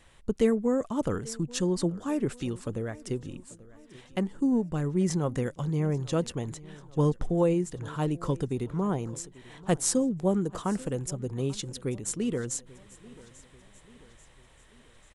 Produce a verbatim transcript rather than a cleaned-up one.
But there were others who chose a wider field for their activities, and who, by reason of their unerring judgment, well-poised and highly cultivated minds, had so won the confidence of the nation's greatest leaders